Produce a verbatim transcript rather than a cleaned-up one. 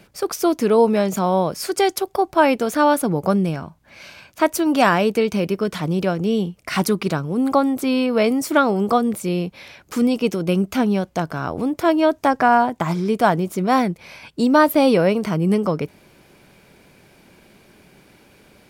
숙소 들어오면서 수제 초코파이도 사와서 먹었네요. 사춘기 아이들 데리고 다니려니 가족이랑 온 건지 웬수랑 온 건지 분위기도 냉탕이었다가 온탕이었다가 난리도 아니지만 이 맛에 여행 다니는 거겠죠.